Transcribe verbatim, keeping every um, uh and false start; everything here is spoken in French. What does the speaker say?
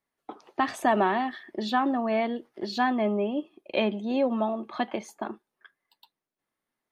Par sa mère, Jean-Noël Jeanneney est lié au monde protestant.